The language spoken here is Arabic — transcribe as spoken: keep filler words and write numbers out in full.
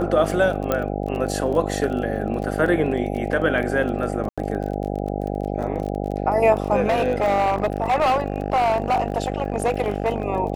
قفله ما, ما تشوقش المتفرج انه يتابع الاجزاء اللي نازله بعد كده، فاهمه؟ ايوه فهمك. بس حلو قوي ان انت لا انت شكلك مذاكر الفيلم